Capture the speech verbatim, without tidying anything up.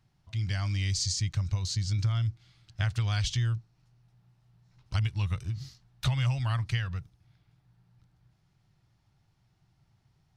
locking down the A C C come postseason time after last year. I mean, look, call me a homer, I don't care, but